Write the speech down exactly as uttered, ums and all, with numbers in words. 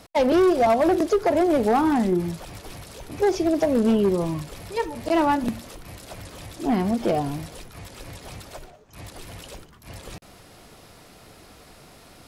Viga, boludo, te estoy corriendo igual. No puedo decir que no estás vivo. Mira, mutea, van. Eh, mutea.